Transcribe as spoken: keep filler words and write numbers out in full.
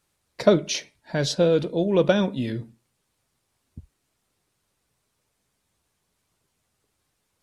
Coach has heard all about you.